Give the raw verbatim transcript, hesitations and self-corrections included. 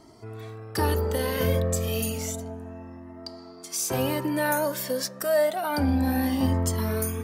Got that taste. To say it now feels good on my tongue.